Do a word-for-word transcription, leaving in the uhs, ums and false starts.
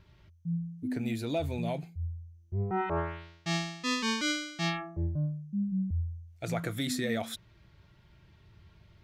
we can use a level knob as like a V C A offset.